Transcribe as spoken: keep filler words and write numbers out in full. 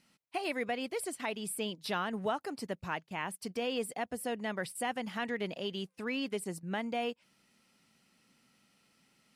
Hey, everybody, this is Heidi Saint John. Welcome to the podcast. Today is episode number seven hundred eighty-three. This is Monday,